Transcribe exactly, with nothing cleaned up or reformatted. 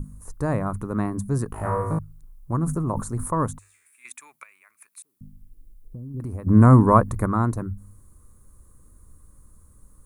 The day after the man's visit, however, one of the Locksley foresters refused to obey young Fitzooth, saying that he had no right to command him.